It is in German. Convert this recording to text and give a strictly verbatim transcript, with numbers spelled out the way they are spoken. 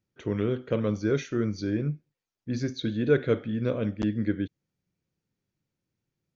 Tunnel kann man sehr schön sehen, wie sich zu jeder Kabine ein Gegengewicht